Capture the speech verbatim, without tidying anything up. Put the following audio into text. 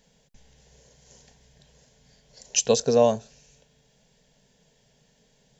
что сказала